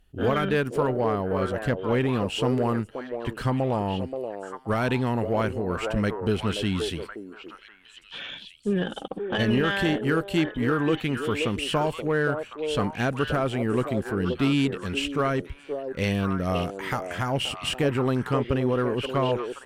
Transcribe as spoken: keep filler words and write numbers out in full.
What I did for a while was I kept waiting on someone to come along, riding on a white horse to make business easy. No, and you're keep you're keep you're looking for some software, some advertising. You're looking for Indeed and Stripe and uh, house scheduling company, whatever it was called.